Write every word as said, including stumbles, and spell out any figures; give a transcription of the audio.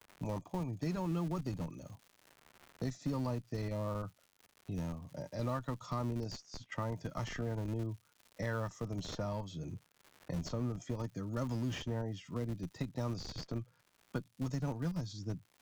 more importantly, they don't know what they don't know. They feel like they are, you know, anarcho-communists trying to usher in a new era for themselves, and, and some of them feel like they're revolutionaries ready to take down the system. But what they don't realize is that